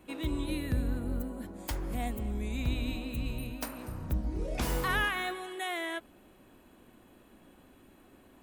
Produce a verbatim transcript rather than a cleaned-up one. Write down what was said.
Even you and me, I will never